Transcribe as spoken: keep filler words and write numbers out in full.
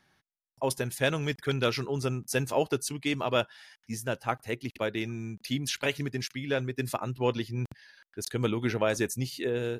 aus der Entfernung mit, können da schon unseren Senf auch dazugeben, aber die sind halt tagtäglich bei den Teams, sprechen mit den Spielern, mit den Verantwortlichen. Das können wir logischerweise jetzt nicht äh,